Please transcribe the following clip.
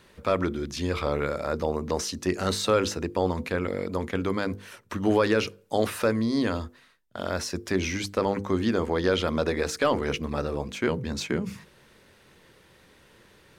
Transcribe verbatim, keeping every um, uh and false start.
Capable de dire, euh, d'en, d'en citer un seul, ça dépend dans quel, dans quel domaine. Le plus beau voyage en famille, euh, c'était juste avant le Covid, un voyage à Madagascar, un voyage nomade aventure, bien sûr.